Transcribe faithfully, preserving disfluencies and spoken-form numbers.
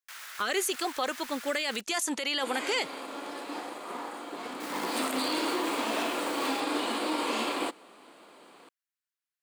அரிசிக்கும் பருப்புக்கும் கூடயா வித்தியாசம் தெரியல உனக்கு?